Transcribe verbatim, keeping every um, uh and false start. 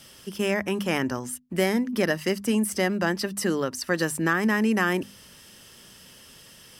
care and candles. Then get a fifteen stem bunch of tulips for just nine ninety-nine.